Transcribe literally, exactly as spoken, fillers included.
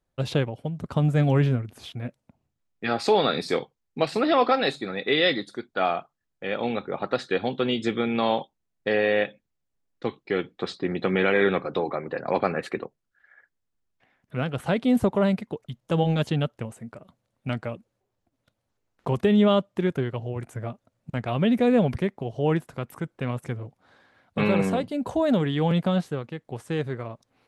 らっしゃれば、本当完全オリジナルですしね。いや、そうなんですよ。まあ、その辺わかんないですけどね、エーアイ で作った、えー音楽が果たして本当に自分の、えー特許として認められるのかどうかみたいな、わかんないですけど。でもなんか最近そこら辺結構言ったもん勝ちになってませんか？なんか後手に回ってるというか法律が。なんかアメリカでも結構法律とか作ってますけど、うだから最ん、近声の利用に関しては結構政府が